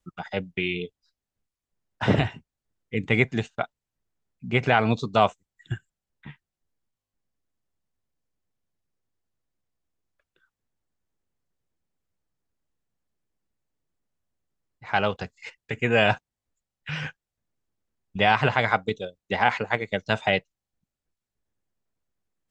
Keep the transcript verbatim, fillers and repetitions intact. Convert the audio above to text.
بحب إيه؟ انت جيت لي في... جيت لي على نقطة ضعف. حلاوتك انت كده. دي احلى حاجة حبيتها، دي احلى حاجة اكلتها في حياتي.